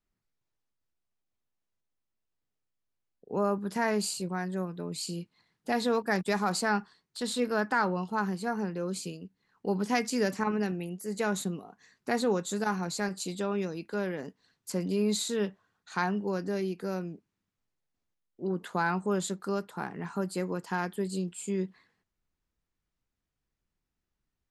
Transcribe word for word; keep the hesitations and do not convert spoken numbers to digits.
我不太喜欢这种东西，但是我感觉好像这是一个大文化，很像很流行。我不太记得他们的名字叫什么，但是我知道好像其中有一个人曾经是韩国的一个舞团或者是歌团，然后结果他最近去